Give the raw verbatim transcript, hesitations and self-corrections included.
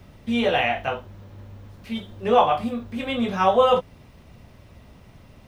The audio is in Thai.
พี่แหละแต่พี่นึกออกว่าพี่พี่ไม่มี power